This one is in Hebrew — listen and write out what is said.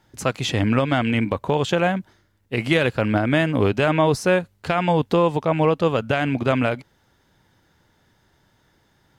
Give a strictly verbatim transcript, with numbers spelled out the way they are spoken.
יצחקי שהם לא מאמנים בקור שלהם, הגיע לכאן מאמן, הוא יודע מה הוא עושה, כמה הוא טוב או כמה הוא לא טוב, עדיין מוקדם להגיד.